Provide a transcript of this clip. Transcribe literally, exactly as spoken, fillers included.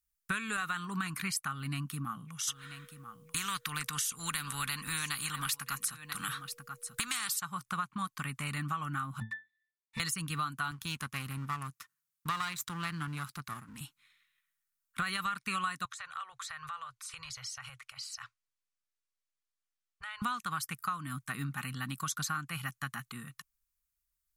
Pöllyävän lumen kristallinen kimallus. Ilotulitus uuden vuoden yönä ilmasta katsottuna. Pimeässä hohtavat moottoriteiden valonauhat. Helsinki-Vantaan kiitoteiden valot. Valaistu lennonjohtotorni. Rajavartiolaitoksen aluksen valot sinisessä hetkessä. Näen valtavasti kauneutta ympärilläni, koska saan tehdä tätä työtä.